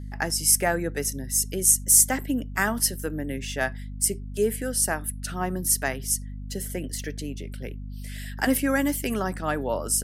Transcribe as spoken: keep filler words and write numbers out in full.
as you scale your business is stepping out of the minutiae to give yourself time and space to think strategically. And if you're anything like I was,